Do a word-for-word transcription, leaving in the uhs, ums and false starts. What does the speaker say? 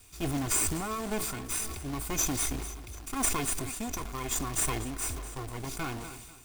Even a small difference in efficiency translates to huge operational savings over the time.